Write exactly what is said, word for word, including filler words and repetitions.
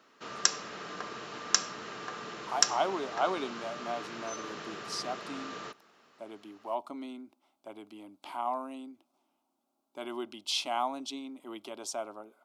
I, I would I would imagine that it would be accepting, that it would be welcoming, that it would be empowering, that it would be challenging. It would get us out of our